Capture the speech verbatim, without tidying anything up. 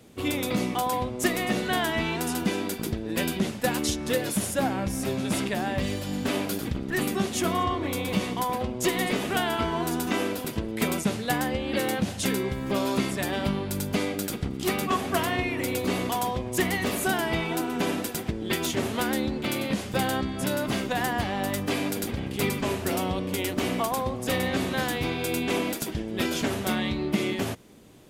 King all day night, let me touch the stars in the sky. Please don't throw me on the ground, cause I'm lighter to fall down. Keep on riding all the time, let your mind give up the fight. Keep on rocking all the night, let your mind give